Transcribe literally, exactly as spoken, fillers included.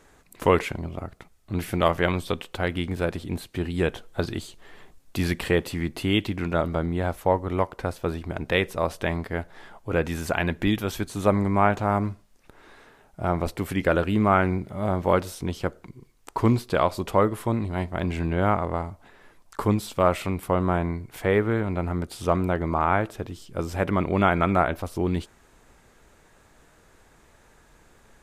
Voll schön gesagt. Und ich finde auch, wir haben uns da total gegenseitig inspiriert. Also ich, diese Kreativität, die du dann bei mir hervorgelockt hast, was ich mir an Dates ausdenke, oder dieses eine Bild, was wir zusammen gemalt haben, äh, was du für die Galerie malen äh, wolltest. Und ich habe Kunst ja auch so toll gefunden. Ich meine, ich war Ingenieur, aber Kunst war schon voll mein Fable. Und dann haben wir zusammen da gemalt. Hätte ich, also das hätte man ohne einander einfach so nicht